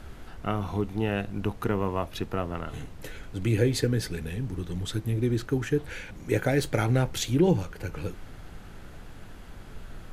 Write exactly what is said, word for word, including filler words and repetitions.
hodně dokrvava připravené. Zbíhají se mi sliny, budu to muset někdy vyzkoušet. Jaká je správná příloha k takhle